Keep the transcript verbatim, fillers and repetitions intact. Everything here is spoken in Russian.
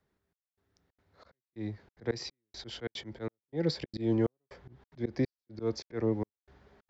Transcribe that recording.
Хоккей. Россия, США, чемпионат мира среди юниоров, две тысячи двадцать первый год.